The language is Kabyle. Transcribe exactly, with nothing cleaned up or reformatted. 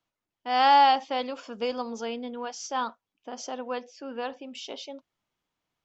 Ah, taluft d ilemẓiyen n wass-a, taserwalt tudert, imcac ineqqen.